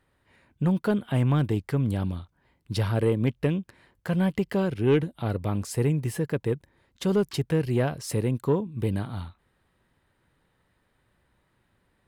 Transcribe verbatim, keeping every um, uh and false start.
ᱱᱚᱝᱠᱟᱱ ᱟᱭᱢᱟ ᱫᱟᱹᱭᱠᱟᱹᱢ ᱧᱟᱢᱟ ᱡᱟᱦᱟᱸᱨᱮ ᱢᱤᱫᱴᱟᱝ ᱠᱚᱨᱱᱟᱴᱤᱠ ᱨᱟᱹᱲ ᱟᱨᱵᱟᱝ ᱥᱮᱨᱮᱧ ᱫᱤᱥᱟᱹ ᱠᱟᱛᱮᱫ ᱪᱚᱞᱚᱛ ᱪᱤᱛᱟᱹᱨ ᱨᱮᱭᱟᱜ ᱥᱮᱨᱮᱧ ᱠᱚ ᱵᱮᱱᱟᱜᱼᱟ ᱾